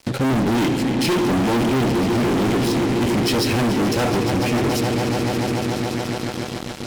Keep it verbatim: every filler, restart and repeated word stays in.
Come and believe, children won't learn computer literacy if you just hand them tablet computers.